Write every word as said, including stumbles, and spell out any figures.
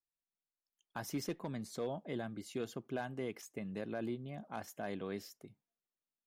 Así se comenzó el ambicioso plan de extender la línea hasta el oeste.